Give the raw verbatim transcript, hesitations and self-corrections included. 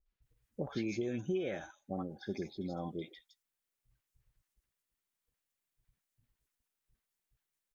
"What are you doing here?" one of the figures demanded.